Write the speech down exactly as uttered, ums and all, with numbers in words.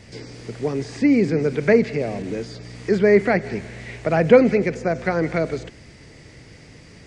that one sees in the debate here on this is very frightening. But I don't think it's their prime purpose to